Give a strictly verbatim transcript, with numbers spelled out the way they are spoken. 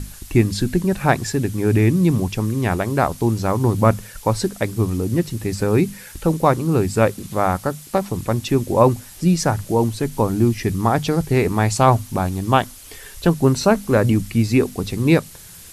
Thiền sư Thích Nhất Hạnh sẽ được nhớ đến như một trong những nhà lãnh đạo tôn giáo nổi bật, có sức ảnh hưởng lớn nhất trên thế giới. Thông qua những lời dạy và các tác phẩm văn chương của ông, di sản của ông sẽ còn lưu truyền mãi cho các thế hệ mai sau, bà nhấn mạnh. Trong cuốn sách là Điều kỳ diệu của chánh niệm,